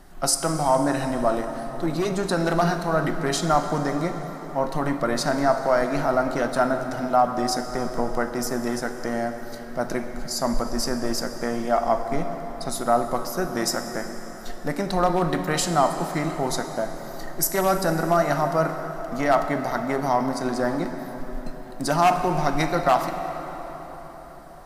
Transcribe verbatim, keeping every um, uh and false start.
अष्टम भाव में रहने वाले, तो ये जो चंद्रमा है थोड़ा डिप्रेशन आपको देंगे और थोड़ी परेशानी आपको आएगी। हालांकि अचानक धन लाभ दे सकते हैं, प्रॉपर्टी से दे सकते हैं, पैतृक संपत्ति से दे सकते हैं या आपके ससुराल पक्ष से दे सकते हैं, लेकिन थोड़ा बहुत डिप्रेशन आपको फील हो सकता है। इसके बाद चंद्रमा यहाँ पर ये आपके भाग्य भाव में चले जाएंगे, जहाँ आपको भाग्य का काफ़ी